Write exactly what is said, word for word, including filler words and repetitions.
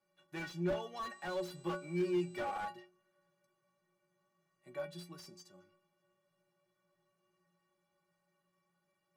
There's no one else but me, God. And God just listens to him.